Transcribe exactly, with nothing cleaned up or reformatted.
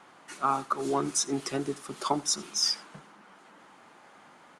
Arc once intended for Thompsons.